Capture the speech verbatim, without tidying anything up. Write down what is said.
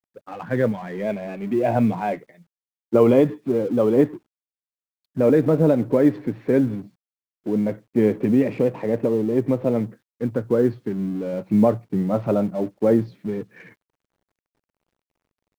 على حاجة معيّنة يعني دي أهم حاجة يعني، لو لقيت لو لقيت لو لقيت مثلًا كويس في الsales وإنّك تبيع شوية حاجات، لو لقيت مثلًا أنت كويس في ال في الmarketing مثلًا أو كويس في